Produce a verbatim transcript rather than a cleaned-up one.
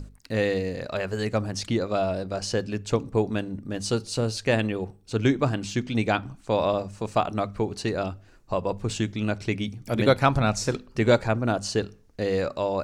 Øh, og jeg ved ikke, om hans gear var, var sat lidt tungt på, men, men så, så skal han jo, så løber han cyklen i gang for at få fart nok på til at hoppe op på cyklen og klikke i. Og det men, gør Campenaerts selv? Det gør Campenaerts selv. Øh, og